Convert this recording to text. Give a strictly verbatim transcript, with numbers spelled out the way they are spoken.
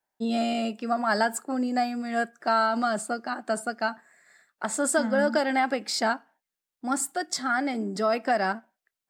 नाहीये किंवा मलाच कोणी नाही मिळत का? मग असं का? तसं का? असं सगळं हं. करण्यापेक्षा मस्त छान एन्जॉय करा.